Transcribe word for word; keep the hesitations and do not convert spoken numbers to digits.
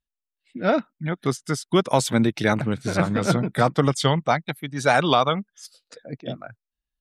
Ja, ja, du hast das gut auswendig gelernt, möchte ich sagen. Also Gratulation, danke für diese Einladung. Sehr gerne.